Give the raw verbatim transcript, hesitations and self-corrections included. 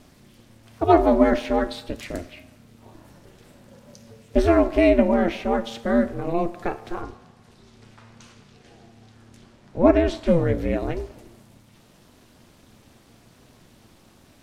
How about if I wear shorts to church? Is it okay to wear a short skirt and a low-cut top? What is too revealing?